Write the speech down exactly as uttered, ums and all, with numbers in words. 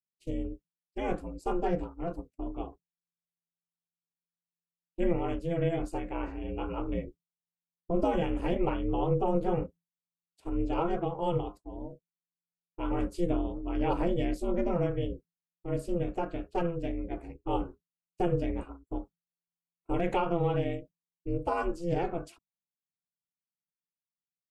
請家同心低頭一同禱告。因為我哋知道呢個世界係立立亂，好多人喺迷惘當中尋找一個安樂土，但我哋知道唯有喺耶穌基督裏面，我哋先至得着真正嘅平安、真正嘅幸福。求你教導我哋，唔單止係一個